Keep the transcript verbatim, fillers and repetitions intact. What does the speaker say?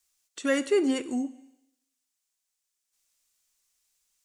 Tu as étudié où?